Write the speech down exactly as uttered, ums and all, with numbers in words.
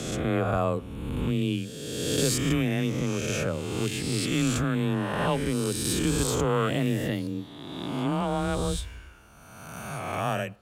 about me just doing anything with the show, which was interning, helping with the Stupid Store, anything. You know how long that was?